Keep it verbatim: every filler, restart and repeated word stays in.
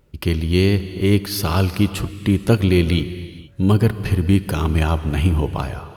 کے لیے ایک سال کی چھٹی تک لے لی مگر پھر بھی کامیاب نہیں ہو پایا۔